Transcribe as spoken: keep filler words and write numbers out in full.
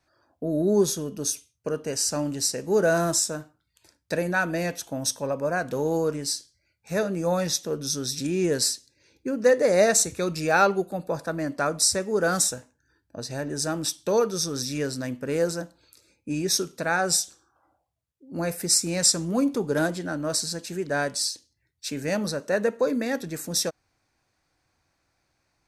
o uso dos proteção de segurança, treinamentos com os colaboradores, reuniões todos os dias e o D D S, que é o Diálogo Comportamental de Segurança. Nós realizamos todos os dias na empresa e isso traz uma eficiência muito grande nas nossas atividades. Tivemos até depoimento de funcionários